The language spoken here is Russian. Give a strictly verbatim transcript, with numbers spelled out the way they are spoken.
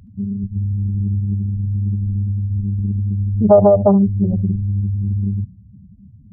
Давай,